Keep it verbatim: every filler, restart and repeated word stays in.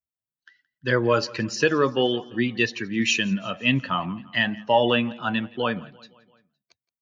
There was considerable redistribution of income and falling unemployment.